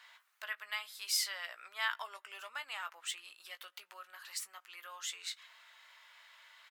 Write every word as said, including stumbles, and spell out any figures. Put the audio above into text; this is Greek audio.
Πρέπει να έχεις μια ολοκληρωμένη άποψη για το τι μπορεί να χρειαστεί να πληρώσεις